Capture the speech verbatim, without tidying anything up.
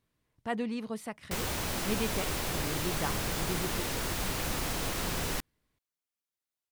Pas de livres sacrés, mais des textes, des dates, des écrits.